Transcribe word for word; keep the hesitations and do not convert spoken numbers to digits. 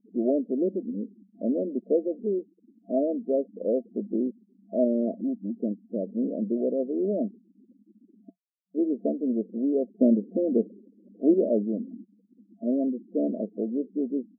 You want to look at me, and then because of this, I am just off to do, uh, you, you can stop me and do whatever you want. This is something that we have to understand, that we are human. I understand, I forgive you this,